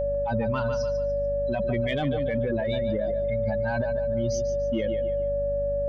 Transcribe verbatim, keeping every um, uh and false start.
Además, la primera mujer de la India en ganar Miss Tierra.